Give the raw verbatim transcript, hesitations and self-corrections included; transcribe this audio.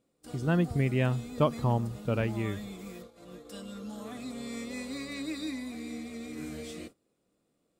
islamic media dot com dot a u.